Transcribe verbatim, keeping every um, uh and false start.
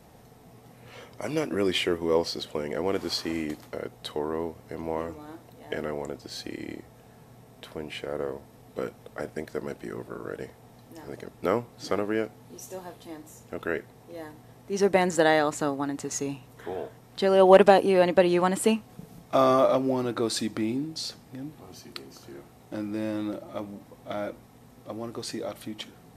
I'm not really sure who else is playing. I wanted to see uh, Toro et Moi, yeah. and I wanted to see Twin Shadow, but I think that might be over already. No? I think I'm, no? It's no. not over yet? You still have a chance. Oh, great. Yeah. These are bands that I also wanted to see. Cool. Jaleel, what about you? Anybody you want to see? Uh, I want to go see Beans. Again. I want to see Beans, too. And then I, I, I want to go see Odd Future.